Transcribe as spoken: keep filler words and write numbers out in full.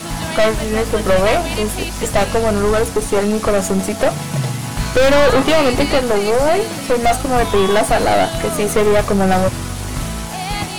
carne que probé, es, está como en un lugar especial en mi corazoncito. Pero últimamente cuando voy soy más como de pedir la salada, que sí sería como la